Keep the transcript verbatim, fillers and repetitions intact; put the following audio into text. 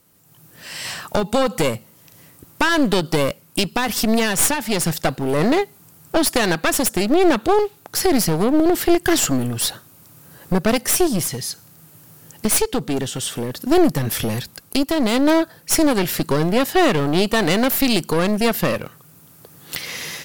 Οπότε πάντοτε υπάρχει μια ασάφεια σε αυτά που λένε, ώστε ανά πάσα στιγμή να πούν, ξέρεις, εγώ μόνο φιλικά σου μιλούσα. Με παρεξήγησες. Εσύ το πήρες ως φλερτ. Δεν ήταν φλερτ. Ήταν ένα συναδελφικό ενδιαφέρον. Ήταν ένα φιλικό ενδιαφέρον.